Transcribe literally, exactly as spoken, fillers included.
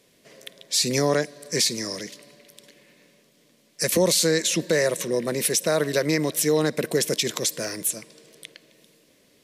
Signore e signori, è forse superfluo manifestarvi la mia emozione per questa circostanza.